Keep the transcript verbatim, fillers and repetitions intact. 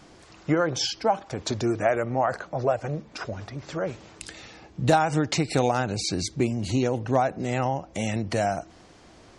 You're instructed to do that in Mark eleven twenty-three. Diverticulitis is being healed right now, and uh,